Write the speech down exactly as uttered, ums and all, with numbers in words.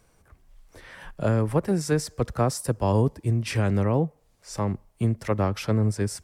Uh, what is this podcast about in general? Some introduction in this